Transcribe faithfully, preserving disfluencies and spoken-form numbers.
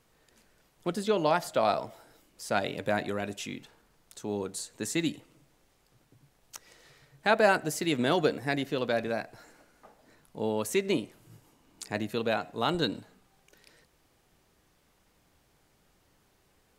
What does your lifestyle say about your attitude towards the city? How about the city of Melbourne? How do you feel about that? Or Sydney? How do you feel about London?